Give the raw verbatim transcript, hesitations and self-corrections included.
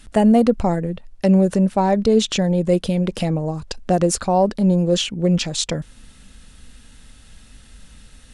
Then they departed, and within five days' journey they came to Camelot, that is called in English Winchester.